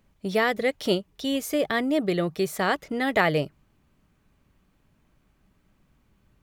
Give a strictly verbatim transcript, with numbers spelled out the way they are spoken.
याद रखें कि इसे अन्य बिलों के साथ न डालें।